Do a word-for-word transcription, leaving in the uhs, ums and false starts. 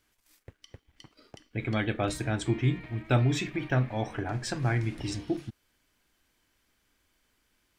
Ich denke mal, der passt da ganz gut hin. Und da muss ich mich dann auch langsam mal mit diesen Puppen